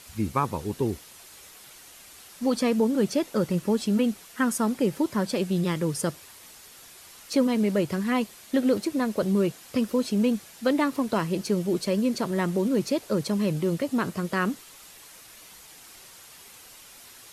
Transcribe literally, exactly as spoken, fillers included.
vì va vào ô tô. Vụ cháy bốn người chết ở thành phố Hồ Chí Minh, hàng xóm kể phút tháo chạy vì nhà đổ sập. Chiều ngày mười bảy tháng hai, lực lượng chức năng quận mười, thành phố Hồ Chí Minh vẫn đang phong tỏa hiện trường vụ cháy nghiêm trọng làm bốn người chết ở trong hẻm đường Cách mạng tháng tám.